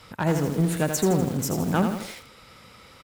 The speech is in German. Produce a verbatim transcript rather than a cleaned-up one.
Also Inflation und so, ne?